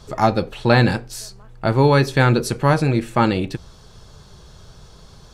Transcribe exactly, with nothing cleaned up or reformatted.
other planets, I've always found it surprisingly funny to